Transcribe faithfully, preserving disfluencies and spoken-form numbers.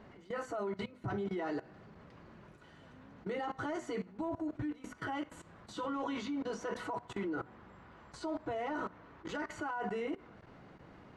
via sa holding familiale. Mais la presse est beaucoup plus discrète sur l'origine de cette fortune. Son père, Jacques Saadé,